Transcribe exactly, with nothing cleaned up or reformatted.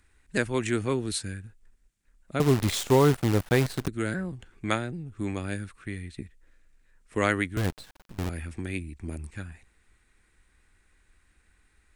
Therefore Jehovah said, I will destroy from the face of the ground man whom I have created, for I regret that I have made mankind.